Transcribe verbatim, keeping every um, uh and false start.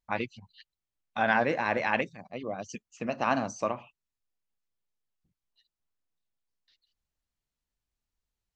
عارفها. انا عارف عارف عارفها، ايوه، س- سمعت عنها الصراحه.